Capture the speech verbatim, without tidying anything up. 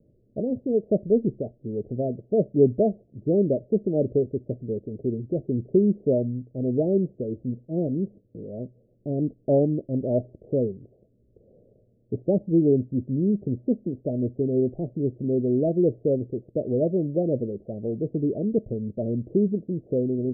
An I C accessibility strategy will provide the first robust, joined-up, system-wide approach to accessibility, including getting to, from, and around stations and, yeah, and on and off trains. The strategy will introduce new, consistent standards to enable passengers to know the level of service to expect wherever and whenever they travel. This will be underpinned by improvements in training and